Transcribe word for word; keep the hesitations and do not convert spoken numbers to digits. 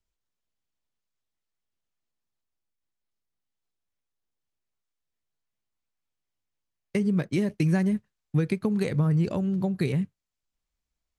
Ê, nhưng mà ý là tính ra nhé, với cái công nghệ mà như ông ông kể ấy,